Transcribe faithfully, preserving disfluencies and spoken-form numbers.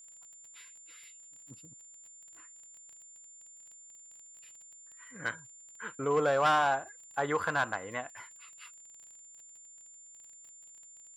รู้เลยว่าอายุขนาดไหนเนี่ย